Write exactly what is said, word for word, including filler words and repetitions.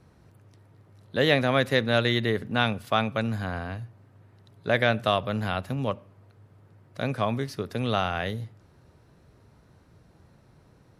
และยังทำให้เทพนารีได้นั่งฟังปัญหาและการตอบปัญหาทั้งหมดทั้งของภิกษุทั้งหลาย